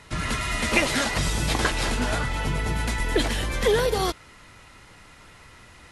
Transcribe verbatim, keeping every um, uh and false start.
ライダー。